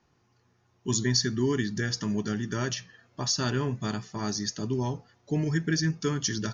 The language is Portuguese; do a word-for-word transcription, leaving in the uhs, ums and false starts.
Os vencedores desta modalidade passarão para a fase estadual como representantes da